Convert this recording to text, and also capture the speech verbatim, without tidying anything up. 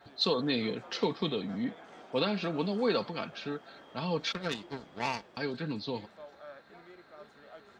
做那个臭臭的鱼，我当时闻到味道不敢吃，然后吃了以后，哇，还有这种做法。